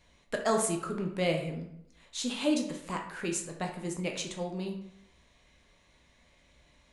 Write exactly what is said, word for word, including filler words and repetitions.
But Elsie couldn't bear him. She hated the fat crease at the back of his neck, she told me.